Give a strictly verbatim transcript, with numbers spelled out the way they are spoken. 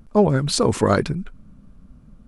Oh, I am so frightened.